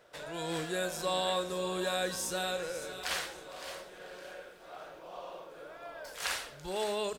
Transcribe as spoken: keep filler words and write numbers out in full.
روی زانویش سر برد